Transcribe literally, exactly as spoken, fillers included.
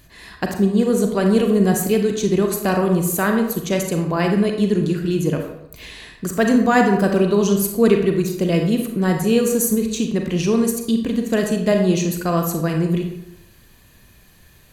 отменила запланированный на среду четырехсторонний саммит с участием Байдена и других лидеров. Господин Байден, который должен вскоре прибыть в Тель-Авив, надеялся смягчить напряженность и предотвратить дальнейшую эскалацию войны в регионе.